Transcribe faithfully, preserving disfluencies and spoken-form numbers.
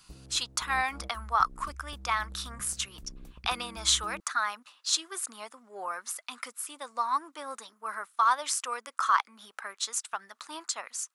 She turned and walked quickly down King Street, and in a short time she was near the wharves and could see the long building where her father stored the cotton he purchased from the planters.